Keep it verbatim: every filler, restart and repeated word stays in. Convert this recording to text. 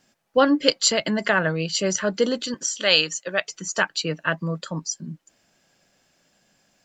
One picture in the gallery shows how diligent slaves erected the statue of Admiral Thompson.